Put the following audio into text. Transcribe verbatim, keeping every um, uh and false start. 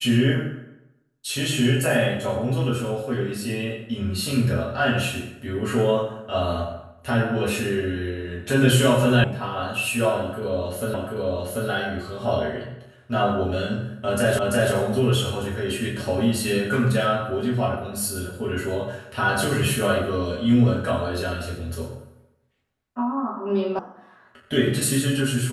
实其实在找工作的时候会有一些隐性的暗示，比如说，呃，他如果是真的需要芬兰语，他需要一个芬一个芬兰语很好的人，那我们呃在呃在找工作的时候就可以去投一些更加国际化的公司，或者说他就是需要一个英文岗位这样一些工作。哦，我明白。对，这其实就是说。